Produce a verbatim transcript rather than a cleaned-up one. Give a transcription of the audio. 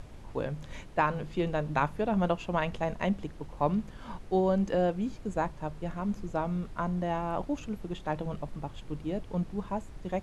Cool. Dann vielen Dank dafür. Da haben wir doch schon mal einen kleinen Einblick bekommen. Und äh, wie ich gesagt habe, wir haben zusammen an der Hochschule für Gestaltung in Offenbach studiert und du hast direkt